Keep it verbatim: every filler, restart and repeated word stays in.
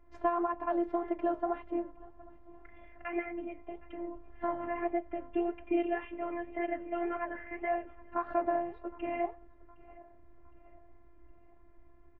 سامع تعلي صوتك لو سمحتي. أنا من التاتو صار هذا التاتو كتير رح لونه سرد لونه على خضر على خضر. أوكي